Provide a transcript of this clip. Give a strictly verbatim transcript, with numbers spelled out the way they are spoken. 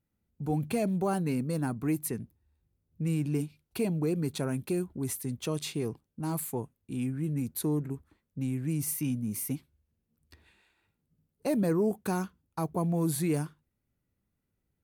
bụ nke mbụ a na-eme na Britain niile kemgbe emechara nke Winston Churchill n'afọ iri na itoolu na iri isii na ise. E mere ụka akwamozu ya